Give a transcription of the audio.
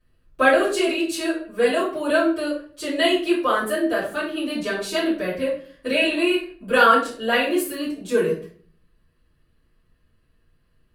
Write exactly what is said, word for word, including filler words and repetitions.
پڈوچیری چھِ ویلوپورم تہٕ چنئی کہِ پانٛژن طرفن ہٕنٛدِ جنٛکشنہٕ پٮ۪ٹھٕ ریلوے برانچ لاینہِ سۭتۍ جُڑِتھ۔